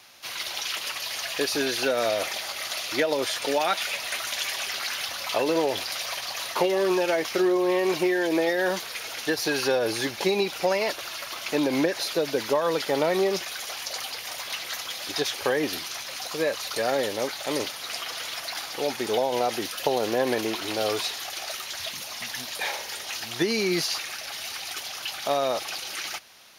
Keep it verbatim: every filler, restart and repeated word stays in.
This is uh, yellow squash. A little corn that I threw in here and there. This is a zucchini plant in the midst of the garlic and onion. It's just crazy. Look at that sky, and I, I mean, it won't be long I'll be pulling them and eating those. These uh,